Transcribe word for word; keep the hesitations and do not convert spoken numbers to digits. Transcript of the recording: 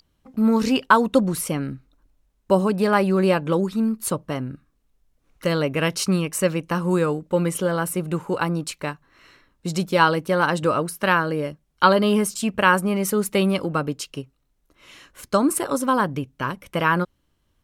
Moři autobusem, pohodila Julia dlouhým copem. To je legrační, jak se vytahujou, pomyslela si v duchu Anička. Vždyť já letěla až do Austrálie, ale nejhezčí prázdniny jsou stejně u babičky. V tom se ozvala Dita, která